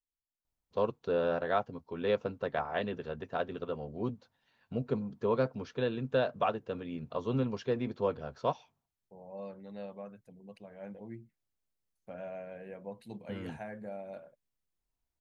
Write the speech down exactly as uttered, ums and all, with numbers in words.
فطرت، آه، رجعت من الكليه فانت جعان، اتغديت عادي، الغدا موجود. ممكن تواجهك مشكله اللي انت بعد التمرين، اظن المشكله دي بتواجهك صح؟ واه ان انا بعد التمرين بطلع جعان قوي، فيا بطلب اي امم. حاجه